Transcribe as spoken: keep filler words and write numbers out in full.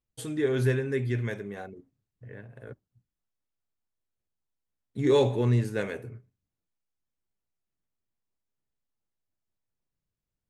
olsun diye özelinde girmedim yani. Ya, evet. Yok, onu izlemedim.